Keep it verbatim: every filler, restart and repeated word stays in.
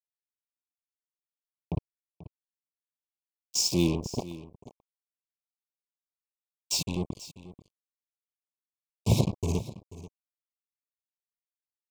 Sí, sí, sí, sí.